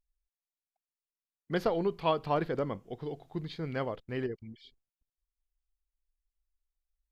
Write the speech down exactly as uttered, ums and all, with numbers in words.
Mesela onu ta- tarif edemem. O, o kokunun içinde ne var? Neyle yapılmış?